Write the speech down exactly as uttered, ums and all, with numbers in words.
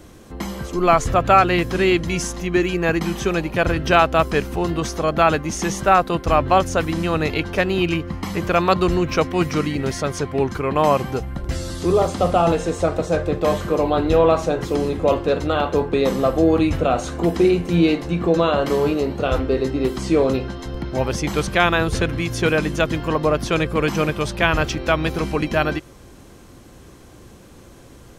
Sulla statale tre bis Tiberina, riduzione di carreggiata per fondo stradale dissestato tra Valsavignone e Canili e tra Madonnuccio a Poggiolino e San Sepolcro Nord. Sulla statale sessantasette Tosco-Romagnola, senso unico alternato per lavori tra Scopeti e Dicomano in entrambe le direzioni. Muovesi in Toscana è un servizio realizzato in collaborazione con Regione Toscana, Città Metropolitana di